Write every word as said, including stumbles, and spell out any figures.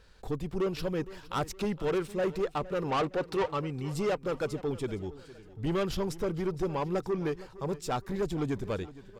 ক্ষতিপূরণ সমেত আজকেই পরের ফ্লাইটে আপনার মালপত্র আমি নিজেই আপনার কাছে পৌঁছে দেব। বিমান সংস্থার বিরুদ্ধে মামলা করলে আমার চাকরিটা চলে যেতে পারে।